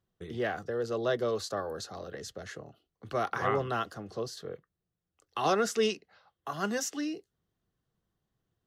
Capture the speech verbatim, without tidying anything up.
Yeah, there was a Lego Star Wars holiday special, but wow. I will not come close to it. Honestly, honestly,